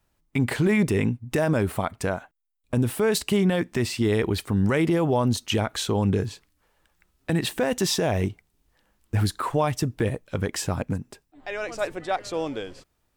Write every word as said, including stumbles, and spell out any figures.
including Demo Factor. And the first keynote this year was from Radio one's Jack Saunders. And it's fair to say, there was quite a bit of excitement. Anyone excited for Jack Saunders?